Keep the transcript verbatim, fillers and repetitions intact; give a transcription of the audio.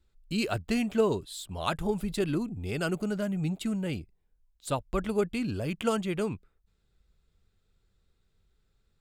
ఈ అద్దె ఇంట్లో స్మార్ట్ హోమ్ ఫీచర్లు నేను అనుకున్నదాన్ని మించి ఉన్నాయి. చప్పట్లు కొట్టి లైట్లు ఆన్ చేయడం